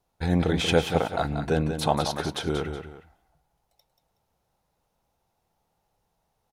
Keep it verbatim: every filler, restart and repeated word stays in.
Henry Scheffer and then Thomas Couture.